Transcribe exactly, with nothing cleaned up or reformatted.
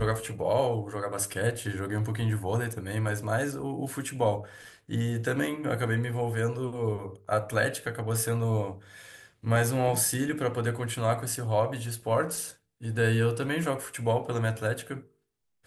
jogar futebol, jogar basquete, joguei um pouquinho de vôlei também, mas mais o, o futebol. E também acabei me envolvendo, a atlética acabou sendo mais um auxílio para poder continuar com esse hobby de esportes. E daí eu também jogo futebol pela minha atlética.